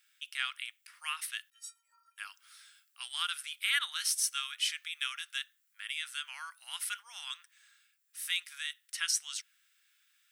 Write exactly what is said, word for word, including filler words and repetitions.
eke out a profit this quarter. Now, a lot of the analysts, though it should be noted that many of them are often wrong, think that Tesla's